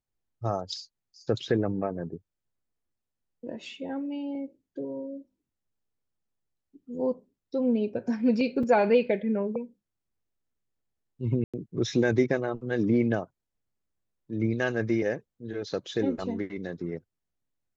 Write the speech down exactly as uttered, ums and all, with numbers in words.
हाँ, स- सबसे लंबा नदी। रशिया में तो वो तुम नहीं पता मुझे, कुछ ज्यादा ही कठिन हो गया। उस नदी का नाम है लीना। लीना नदी है जो सबसे अच्छा। लंबी नदी है।